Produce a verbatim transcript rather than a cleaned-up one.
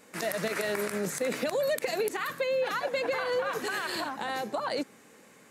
Biggins. Oh, look at him, he's happy. Hi, Biggins. uh, but